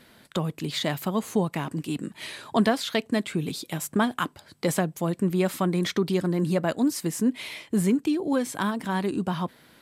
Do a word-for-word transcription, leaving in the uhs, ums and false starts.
deutlich schärfere Vorgaben geben. Und das schreckt natürlich erstmal ab. Deshalb wollten wir von den Studierenden hier bei uns wissen, sind die U S A gerade überhaupt